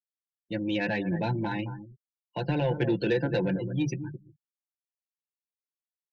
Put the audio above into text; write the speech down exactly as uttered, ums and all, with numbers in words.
ยังมีอะไรอยู่บ้างไหมเพราะถ้าเราไปดูตัวเลขตั้งแต่วันที่ยี่สิบ